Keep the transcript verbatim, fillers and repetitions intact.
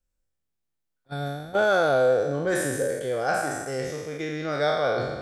Ah, no me decís que vas. Eso fue que vino acá para...